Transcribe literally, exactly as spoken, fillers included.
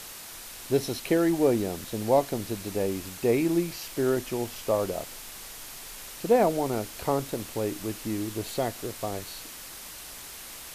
This is Kerry Williams, and welcome to today's Daily Spiritual Startup. Today I want to contemplate with you the sacrifice.